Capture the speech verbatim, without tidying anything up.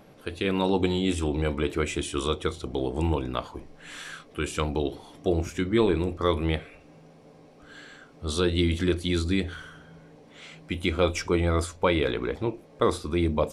Хотя я на Лого не ездил, у меня, блядь, вообще все затерто было в ноль, нахуй. То есть он был полностью белый, ну, правда, мне за девять лет езды пятихаточку один раз впаяли, блядь. Ну, просто доебаться